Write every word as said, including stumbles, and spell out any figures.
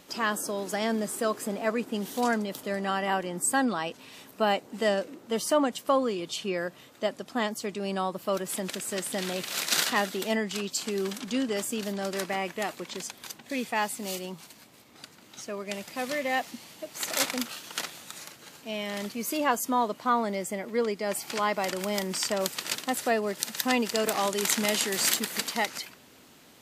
tassels and the silks and everything formed if they're not out in sunlight. But the, there's so much foliage here that the plants are doing all the photosynthesis, and they have the energy to do this even though they're bagged up, which is pretty fascinating. So we're going to cover it up. Oops, open. And you see how small the pollen is, and it really does fly by the wind. So that's why we're trying to go to all these measures to protect